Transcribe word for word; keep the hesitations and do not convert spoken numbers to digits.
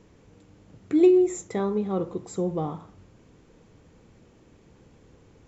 Please tell me how to cook Soba.